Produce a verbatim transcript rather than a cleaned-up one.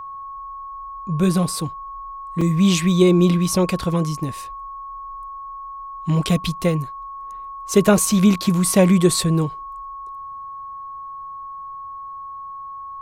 Besançon, le huit juillet mille huit cent quatre-vingt-dix-neuf. Mon capitaine, c'est un civil qui vous salue de ce nom.